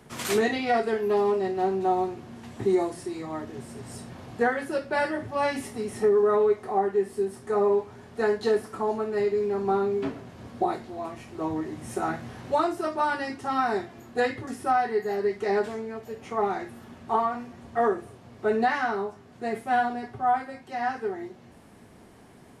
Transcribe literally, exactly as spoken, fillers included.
many other known and unknown P O C artists. There is a better place these heroic artists go than just culminating among whitewashed Lower East Side. Once upon a time, they presided at a gathering of the tribe on earth, but now they found a private gathering